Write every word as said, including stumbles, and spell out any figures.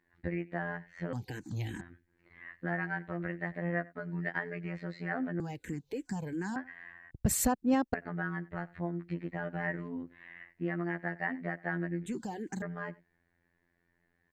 berita selengkapnya. Larangan pemerintah terhadap penggunaan media sosial menuai kritik karena pesatnya perkembangan platform digital baru. Dia mengatakan data menunjukkan remaja